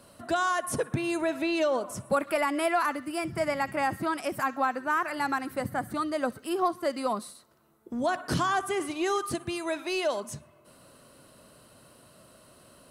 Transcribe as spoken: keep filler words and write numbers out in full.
God to be revealed. Porque el anhelo ardiente de la creación es aguardar la manifestación de los hijos de Dios. What causes you to be revealed?